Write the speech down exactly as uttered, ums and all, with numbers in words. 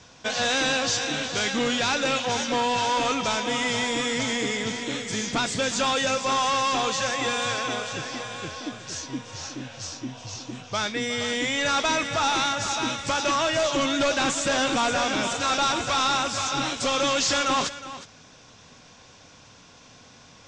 بگوید ام البنین زین پس به جای واژه بنین ابوالفضل فدای اون دو دست قلمت ابوالفضل تو رو شناخت